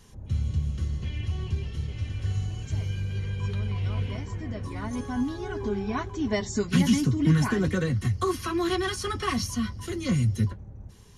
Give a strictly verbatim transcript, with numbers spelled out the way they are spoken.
Da Viale Palmiro Togliatti verso via dei Tulipanti. Una stella cadente. Uffa, amore, me la sono persa. Fa niente.